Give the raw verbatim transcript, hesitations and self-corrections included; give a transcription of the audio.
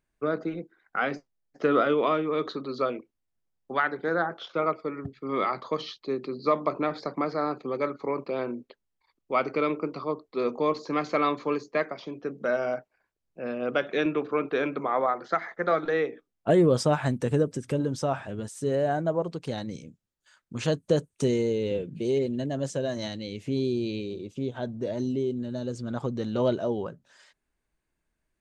دلوقتي عايز تبقى يو اي يو اكس ديزاين، وبعد كده هتشتغل في, ال... في... هتخش ت- تظبط نفسك مثلا في مجال الفرونت اند، وبعد كده ممكن تاخد كورس مثلا فول ستاك عشان تبقى باك اند وفرونت اند مع بعض، صح كده ولا ايه؟ ايوه صح، انت كده بتتكلم صح. بس انا برضك يعني مشتت آه، بايه، ان انا مثلا يعني في في حد قال لي ان انا لازم اخد اللغة الاول.